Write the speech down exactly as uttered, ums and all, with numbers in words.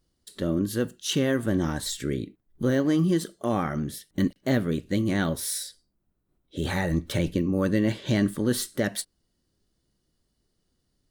stones of Chervenna Street, flailing his arms and everything else. He hadn't taken more than a handful of steps